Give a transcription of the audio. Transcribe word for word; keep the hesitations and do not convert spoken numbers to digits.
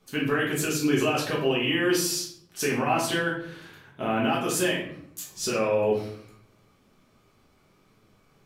It's been very consistent these last couple of years. Same roster, uh, not the same. So